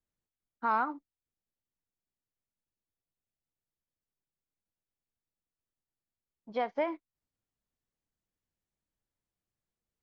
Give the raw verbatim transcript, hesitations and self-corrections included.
हाँ। जैसे?